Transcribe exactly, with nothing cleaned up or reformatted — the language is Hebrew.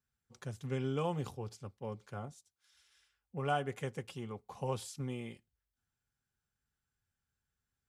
פודקאסט ולא מחוץ לפודקאסט, אולי בקטע כאילו קוסמי,